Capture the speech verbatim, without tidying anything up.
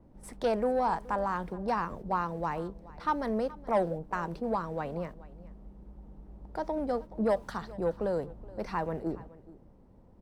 สเกดูลตารางทุกอย่างวางไว้ถ้ามันไม่ตรงตามที่วางไว้เนี่ยก็ต้องยกยกค่ะยกเลยไปถ่ายวันอื่น